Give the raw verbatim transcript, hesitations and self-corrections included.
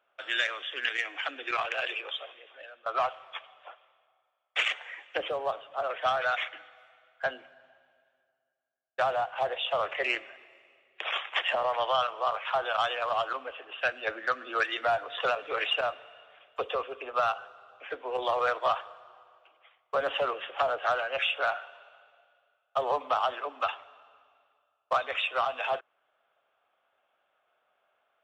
عبد الله ورسول نبينا محمد وعلى آله وصحبه أجمعين. أما بعد، نسأل الله سبحانه وتعالى أن جعل هذا الشهر الكريم شهر رمضان المبارك حالا علينا وعلى الأمة الإسلامية باليمن والإيمان والسلامة والإسلام والتوفيق لما يحبه الله ويرضاه، ونسأله سبحانه وتعالى أن يكشف الغمة عن الأمة وأن يكشف عن هذا